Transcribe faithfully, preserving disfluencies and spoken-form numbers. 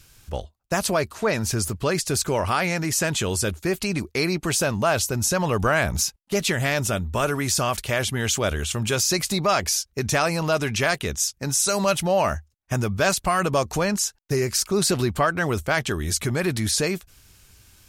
That's why Quince is the place to score high-end essentials at fifty to eighty percent less than similar brands. Get your hands on buttery soft cashmere sweaters from just sixty bucks, Italian leather jackets, and so much more. And the best part about Quince, they exclusively partner with factories committed to safe,